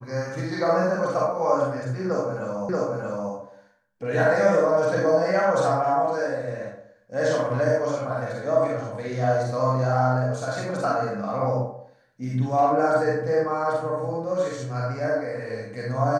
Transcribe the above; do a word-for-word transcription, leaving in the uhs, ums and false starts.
Que físicamente pues tampoco es mi estilo, pero, pero, pero ya te digo, yo cuando estoy con ella, pues hablamos de, de eso, pues lee cosas parecidas que yo, filosofía, historia, le- o sea, siempre está leyendo algo. Y tú hablas de temas profundos y es una tía que, que no